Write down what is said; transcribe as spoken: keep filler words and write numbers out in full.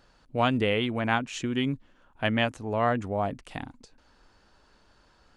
One day, when out shooting, I met a large white cat.